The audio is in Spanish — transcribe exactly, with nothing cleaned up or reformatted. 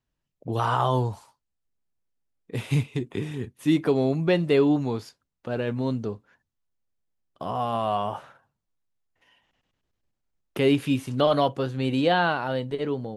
Wow. Sí, como un vendehumos para el mundo. Ah, qué difícil. No, no, pues me iría a vender humo.